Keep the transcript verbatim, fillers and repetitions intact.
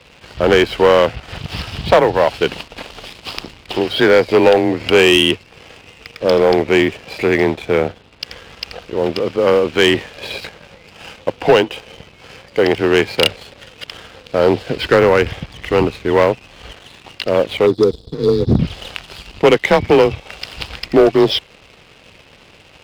and these were saddle grafted. You can see there's the long V, a long V slitting into a V, a point going into a recess, and it's grown away tremendously well. Uh, it's very good. Uh, put a couple of Morgan's